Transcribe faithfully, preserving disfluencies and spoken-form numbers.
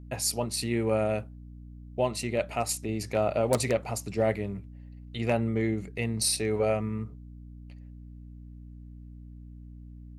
yes, once you uh, once you get past these guys, uh, once you get past the dragon, you then move into um,